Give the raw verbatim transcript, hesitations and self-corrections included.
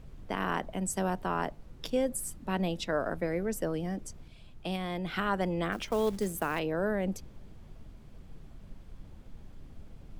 that. And so I thought kids by nature are very resilient and have a natural desire and